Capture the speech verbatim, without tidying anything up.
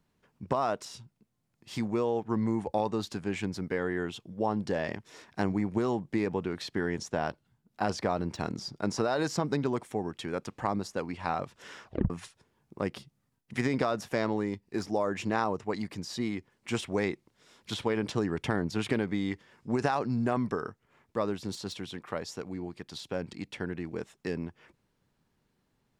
But he will remove all those divisions and barriers one day, and we will be able to experience that as God intends. And so that is something to look forward to. That's a promise that we have of, like, if you think God's family is large now with what you can see, just wait. Just wait until he returns. There's going to be, without number, brothers and sisters in Christ that we will get to spend eternity with in